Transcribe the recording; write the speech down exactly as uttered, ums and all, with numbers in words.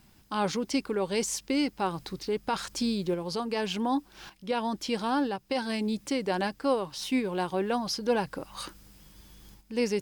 a ajouté que le respect par toutes les parties de leurs engagements garantira la pérennité d'un accord sur la relance de l'accord. Les